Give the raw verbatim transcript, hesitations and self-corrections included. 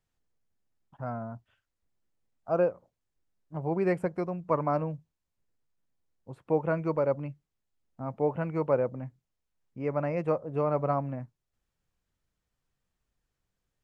हाँ। अरे वो भी देख सकते हो तुम, परमाणु। उस पोखरण के ऊपर है अपनी। हाँ, पोखरण के ऊपर है अपने। ये बनाई है जॉ, जॉन अब्राहम ने।